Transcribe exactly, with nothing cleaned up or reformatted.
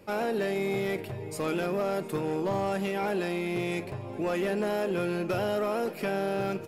عليك صلوات الله عليك وينال البركات.